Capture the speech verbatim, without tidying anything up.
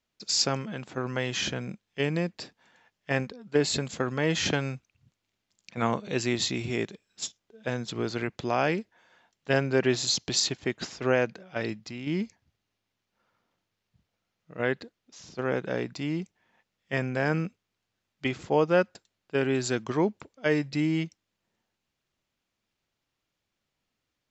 some information in it, and this information, you know, as you see here, it ends with reply. Then there is a specific thread I D, right? Thread I D, and then before that there is a group I D,